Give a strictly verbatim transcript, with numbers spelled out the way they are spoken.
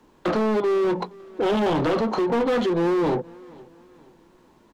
나도, 어, 나도 그거 가지고